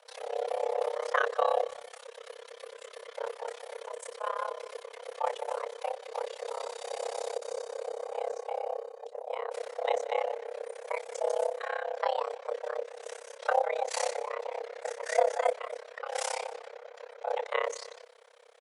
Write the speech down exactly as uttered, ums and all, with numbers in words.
Stockholm. That's about Portugal, I think. Portugal is Spain. Yeah, Lisbon. thirteen. Um, oh yeah, Pokemon. Hungary is Hungary. Budapest.